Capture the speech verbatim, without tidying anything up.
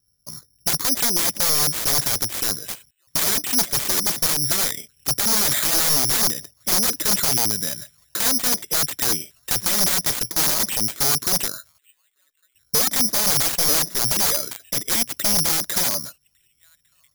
The country provides cell type of service. The options for service might vary, depending on how long you've owned it and what country you live in. Contact H P to find out the support options for your printer. You can find additional helpful videos at H P dot com.